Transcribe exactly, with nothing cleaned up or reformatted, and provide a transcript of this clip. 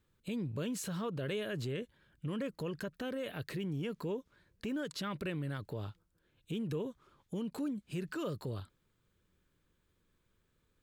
ᱤᱧ ᱵᱟᱹᱧ ᱥᱟᱦᱟᱣ ᱫᱟᱲᱮᱭᱟᱜᱼᱟ ᱡᱮ ᱱᱚᱸᱰᱮ ᱠᱳᱞᱠᱟᱛᱟ ᱨᱮ ᱟᱹᱠᱷᱨᱤᱧᱤᱭᱟᱹ ᱠᱚ ᱛᱤᱱᱟᱹᱜ ᱪᱟᱯ ᱨᱮ ᱢᱮᱱᱟᱜ ᱠᱚᱣᱟ ᱾ ᱤᱧ ᱫᱚ ᱩᱱᱠᱩᱧ ᱦᱤᱨᱠᱟᱹ ᱟᱠᱚᱣᱟ ᱾